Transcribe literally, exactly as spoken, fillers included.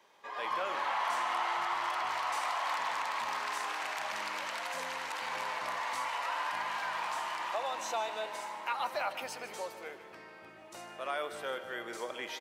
They don't. Come on, Simon. I, I think I'll kiss him as he goes through. But I also agree with what Alicia